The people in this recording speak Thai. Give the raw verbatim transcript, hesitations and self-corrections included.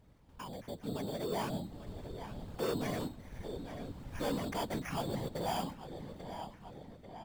อะไรเกิดขึ้นมาหรือยังคือมันคือมันกลายเป็นข่าวใหญ่ไปแล้ว